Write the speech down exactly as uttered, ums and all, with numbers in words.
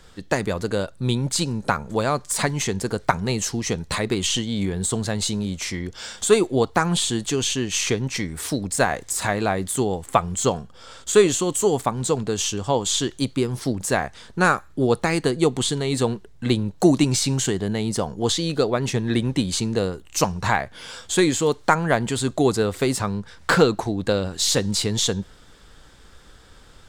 代表这个民进党，我要参选这个党内初选台北市议员松山信义区，所以我当时就是选举负债才来做房仲，所以说做房仲的时候是一边负债，那我待的又不是那一种领固定薪水的那一种，我是一个完全零底薪的状态，所以说当然就是过着非常刻苦的省钱省